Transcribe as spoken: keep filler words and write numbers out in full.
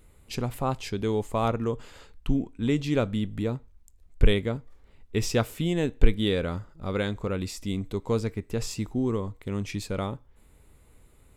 ce la faccio, devo farlo. Tu leggi la Bibbia, prega, e se a fine preghiera avrai ancora l'istinto, cosa che ti assicuro che non ci sarà,